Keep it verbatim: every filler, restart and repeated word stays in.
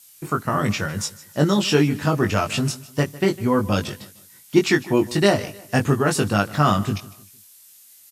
for car insurance, and they'll show you coverage options that fit your budget. Get your quote today at Progressive dot com to